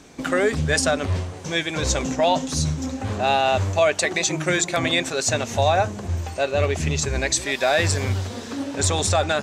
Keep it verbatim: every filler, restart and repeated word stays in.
Crew, they're starting to move in with some props. Uh, pyrotechnician crew's coming in for the centre fire. That, that'll be finished in the next few days, and it's all starting to